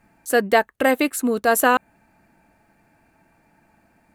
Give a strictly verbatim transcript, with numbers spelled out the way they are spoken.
सद्याक traffic smooth आसा?